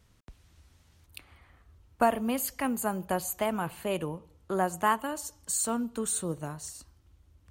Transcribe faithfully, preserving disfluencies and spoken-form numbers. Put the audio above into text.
Per més que ens entestem a fer-ho, les dades són tossudes.